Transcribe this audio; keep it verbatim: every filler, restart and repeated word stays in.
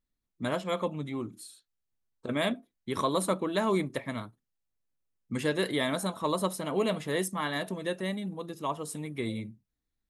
ملهاش علاقه بموديولز. تمام، يخلصها كلها ويمتحنها. مش هت... يعني مثلا خلصها في سنه اولى، مش هيسمع عن اناتومي ده تاني لمده العشر سنين الجايين.